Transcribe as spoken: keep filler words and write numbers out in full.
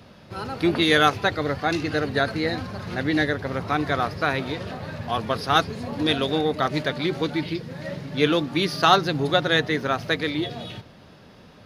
क्योंकि ये रास्ता कब्रिस्तान की तरफ जाती है, नबी नगर कब्रिस्तान का रास्ता है ये। और बरसात में लोगों को काफ़ी तकलीफ़ होती थी। ये लोग बीस साल से भुगत रहे थे इस रास्ते के लिए।